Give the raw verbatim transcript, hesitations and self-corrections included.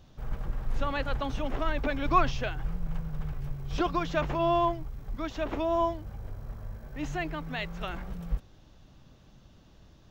cent mètres, attention, frein, épingle gauche. Sur gauche à fond, gauche à fond. Et cinquante mètres.